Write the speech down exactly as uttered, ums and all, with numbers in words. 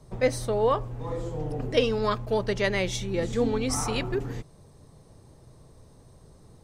A pessoa tem uma conta de energia de um município